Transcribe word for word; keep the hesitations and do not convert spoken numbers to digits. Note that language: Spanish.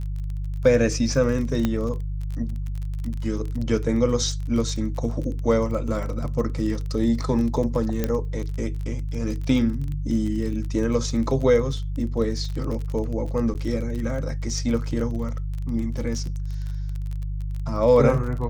Precisamente yo, yo, yo tengo los, los cinco ju- juegos, la, la verdad, porque yo estoy con un compañero en, en- en- en Steam y él tiene los cinco juegos y pues yo los puedo jugar cuando quiera y la verdad es que sí los quiero jugar, me interesa. Ahora, Claro, Nico.